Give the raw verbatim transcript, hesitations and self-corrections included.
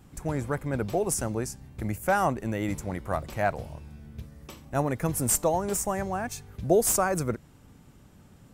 eighty twenty's recommended bolt assemblies can be found in the eighty twenty product catalog. Now when it comes to installing the slam latch, both sides of it